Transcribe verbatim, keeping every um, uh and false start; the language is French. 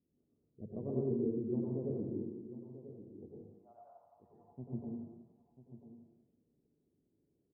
La parole est de Jean-Pierre Lévy.